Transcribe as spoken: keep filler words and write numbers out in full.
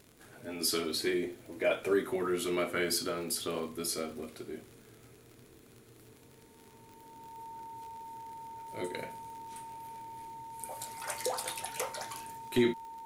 And so, see, I've got three quarters of my face done, still have this side left to do. Okay. Keep